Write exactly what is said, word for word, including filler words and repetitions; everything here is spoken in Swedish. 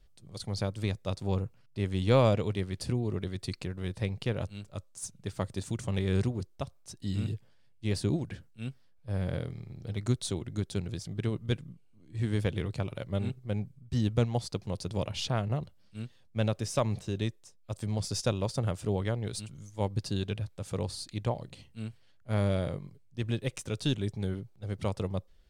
vad ska man säga, att veta att vår, det vi gör och det vi tror och det vi tycker och det vi tänker, att, mm. att det faktiskt fortfarande är rotat i mm. Jesu ord. Mm. Eh, eller Guds ord, Guds undervisning, beror, ber, hur vi väljer att kalla det. Men, mm. men Bibeln måste på något sätt vara kärnan. Mm. Men att det samtidigt, att vi måste ställa oss den här frågan just, mm. vad betyder detta för oss idag? Mm. Uh, det blir extra tydligt nu när vi pratar om att